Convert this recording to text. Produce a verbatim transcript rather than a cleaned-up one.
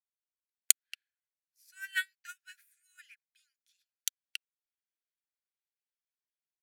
Sɔla ŋutɔ ƒe fuwo le pinki.